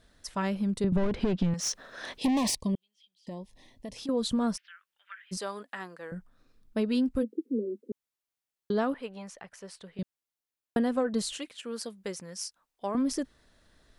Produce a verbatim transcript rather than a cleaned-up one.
satisfy him to avoid Higgins. He must convince himself that he was master over his own anger, by being particularly careful to allow Higgins access to him whenever the strict rules of business or Missus